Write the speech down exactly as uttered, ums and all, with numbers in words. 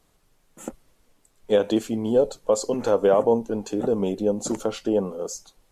Er definiert, was unter Werbung in Telemedien zu verstehen ist.